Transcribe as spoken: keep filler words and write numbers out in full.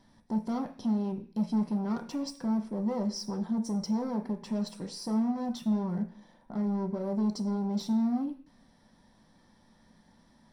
The thought came, if you cannot trust God for this, when Hudson Taylor could trust for so much more, are you worthy to be a missionary?